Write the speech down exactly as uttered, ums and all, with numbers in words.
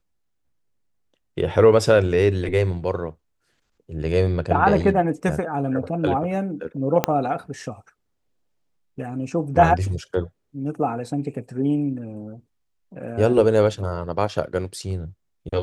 هي حلوه مثلا اللي ايه اللي جاي من بره، اللي جاي من مكان تعالى كده بعيد، يعني نتفق على حاجة مكان مختلفه معين بالنسبة له. نروحه على آخر الشهر. يعني شوف ما دهب، عنديش مشكله. نطلع على سانت كاترين. آه، يلا بينا يا باشا، انا انا بعشق جنوب سيناء.